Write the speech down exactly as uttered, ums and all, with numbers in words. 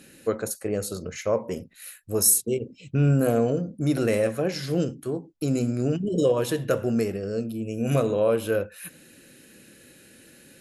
for com as crianças no shopping, você não me leva junto em nenhuma loja da Boomerang, em nenhuma loja